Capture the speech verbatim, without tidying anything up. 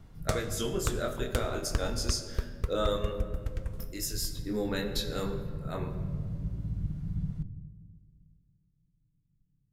Aber in Summe Südafrika als Ganzes ähm, ist es im Moment ähm, am